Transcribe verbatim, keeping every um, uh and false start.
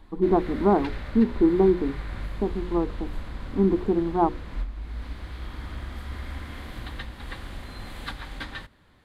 Well, he doesn't row. He's too lazy, said his lordship, indicating Ralph.